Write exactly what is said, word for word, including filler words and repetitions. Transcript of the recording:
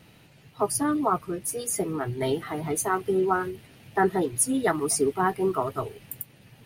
學生話佢知盛文里係喺筲箕灣，但係唔知有冇小巴經嗰度